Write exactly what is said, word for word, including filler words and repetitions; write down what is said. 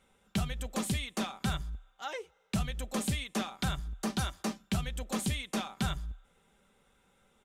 dame tu cosita, uh, ay, dame tu cosita, uh, uh, dame tu cosita.